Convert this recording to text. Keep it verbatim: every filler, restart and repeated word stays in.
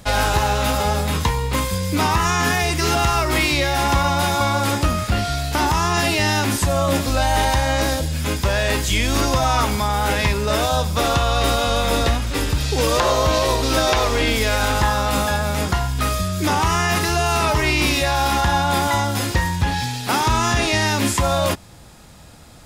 My Gloria, I am so glad that you are my lover. Oh, Gloria, my Gloria, I am so